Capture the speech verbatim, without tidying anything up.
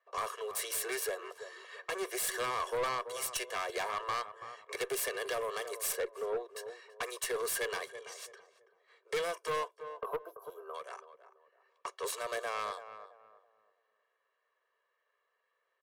páchnoucí slizem, ani vyschlá holá písčitá jáma, kde by se nedalo na nic sednout, ani čeho se najíst. Byla to hobití nora. A to znamená